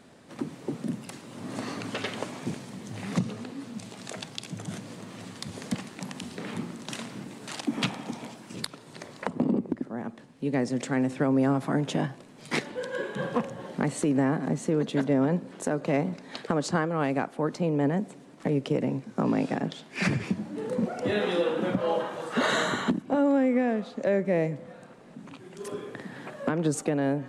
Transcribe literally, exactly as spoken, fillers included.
Crap. You guys are trying to throw me off, aren't you? I see that. I see what you're doing. It's okay. How much time do I got? fourteen minutes? Are you kidding? Oh my gosh. Oh my gosh. Okay. I'm just gonna